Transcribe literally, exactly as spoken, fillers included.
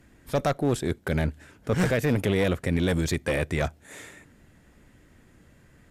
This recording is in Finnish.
sata kuusikymmentäyksi. Totta kai siinäkin oli Elfgenin levysiteet ja